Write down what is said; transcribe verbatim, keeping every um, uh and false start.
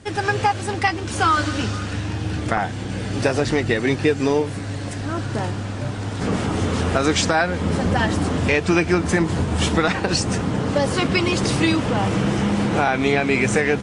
Eu também me está a fazer um bocado de impressão, eu duvido. Pá, já sabes como é que é, brinquedo novo. Nota. Estás a gostar? Fantástico. É tudo aquilo que sempre esperaste. Pá, só é pena este frio, pá. Ah, minha amiga, Serra